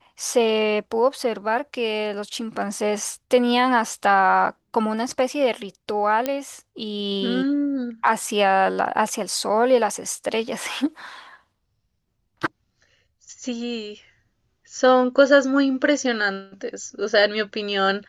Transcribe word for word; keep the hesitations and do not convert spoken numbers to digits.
Se pudo observar que los chimpancés tenían hasta como una especie de rituales y Mm, hacia la- hacia el sol y las estrellas. sí, son cosas muy impresionantes. O sea, en mi opinión.